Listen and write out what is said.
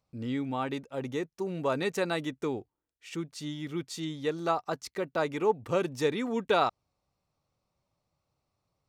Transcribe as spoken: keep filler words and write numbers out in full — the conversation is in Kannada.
ನೀವ್ ಮಾಡಿದ್ ಅಡ್ಗೆ ತುಂಬಾನೇ ಚೆನ್ನಾಗಿತ್ತು. ಶುಚಿ, ರುಚಿ ಎಲ್ಲ ಅಚ್ಕಟ್ಟಾಗಿರೋ ಭರ್ಜರಿ ಊಟ!